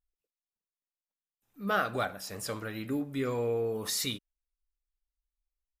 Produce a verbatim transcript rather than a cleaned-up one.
Ma guarda, senza ombra di dubbio, sì.